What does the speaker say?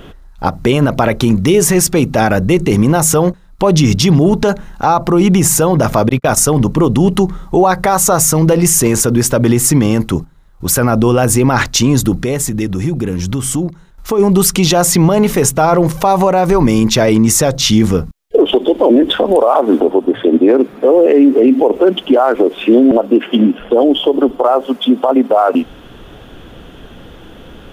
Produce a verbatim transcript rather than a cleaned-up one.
A pena para quem desrespeitar a determinação pode ir de multa à proibição da fabricação do produto ou à cassação da licença do estabelecimento. O senador Lazier Martins, do P S D do Rio Grande do Sul, foi um dos que já se manifestaram favoravelmente à iniciativa. Eu sou totalmente favorável, eu vou defender. Então é, é importante que haja, assim, uma definição sobre o prazo de validade.